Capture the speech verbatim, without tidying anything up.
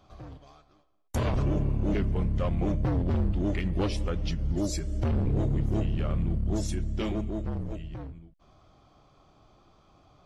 Levanta a mão pro alto, quem gosta de bucetão, enfia no bucetão, enfia no